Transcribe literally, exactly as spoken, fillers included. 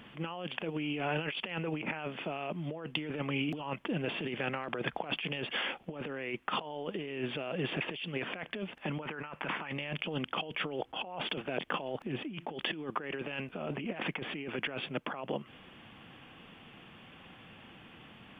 acknowledge that we uh, understand that we have uh, more deer than we want in the city of Ann Arbor. The question is whether a cull is uh, is sufficiently effective and whether or not the financial and cultural cost of that cull is equal to or greater than uh, the efficacy of addressing the problem.